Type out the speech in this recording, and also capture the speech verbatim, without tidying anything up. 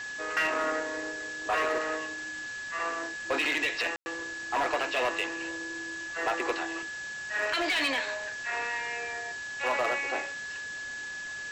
বাপি কোথায়? ওদিকে কি দেখছেন? আমার কথা জবাব দিন। বাপি কোথায়? আমি জানি না। তোমার দাদা কোথায়?